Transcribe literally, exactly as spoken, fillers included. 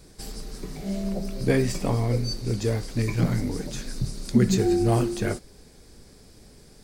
based on the Japanese language, which is not Japanese.